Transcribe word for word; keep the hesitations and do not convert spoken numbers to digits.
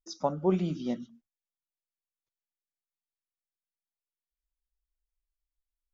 von Bolivien.